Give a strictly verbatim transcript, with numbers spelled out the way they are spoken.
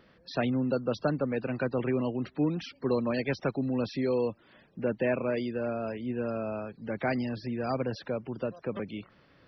S'ha inundat bastant, també ha trencat el riu en alguns punts, però no hi ha aquesta acumulació de terra i de, i de, de canyes i d'arbres que ha portat cap aquí.